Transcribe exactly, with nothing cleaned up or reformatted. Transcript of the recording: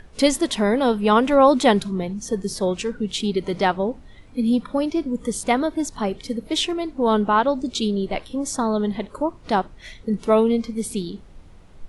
"'Tis the turn of yonder old gentleman," said the soldier who cheated the devil, and he pointed with the stem of his pipe to the fisherman who unbottled the genie that King Solomon had corked up and thrown into the sea.